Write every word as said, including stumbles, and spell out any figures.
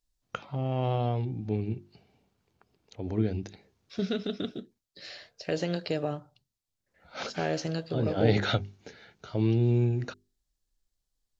가문, 아, 모르겠는데. 잘 생각해봐. 잘 아니, 아니, 생각해보라고. 감, 감,